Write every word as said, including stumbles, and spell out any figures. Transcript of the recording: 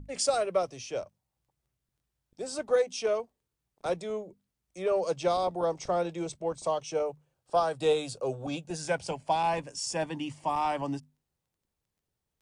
excited about this show. This is a great show. I do, you know, a job where I'm trying to do a sports talk show five days a week. This is episode five seventy-five on this.